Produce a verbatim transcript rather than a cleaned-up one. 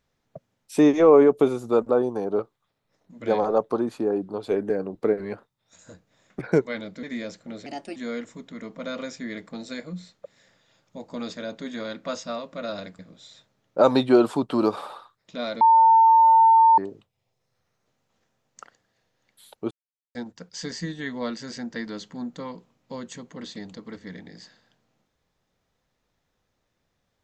Sí, obvio, pues es darle dinero. Llama a Breve. la policía y no sé, le dan un premio. Bueno, ¿tú dirías conocer a tu yo del futuro para recibir consejos o conocer a tu yo del pasado para dar consejos? A mí yo del futuro. Claro, Pues, sesenta sí, yo igual sesenta y dos punto ocho por ciento prefieren esa.